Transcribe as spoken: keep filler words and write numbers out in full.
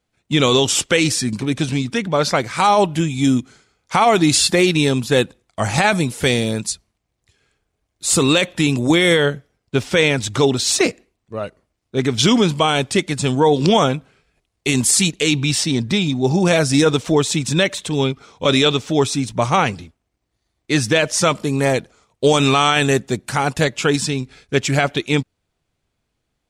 you know, those spacing, because when you think about it, it's like, how do you, how are these stadiums that are having fans selecting where the fans go to sit? Right. Like if Zubin's buying tickets in row one in seat A, B, C, and D, well, who has the other four seats next to him or the other four seats behind him? Is that something that online that the contact tracing that you have to imp-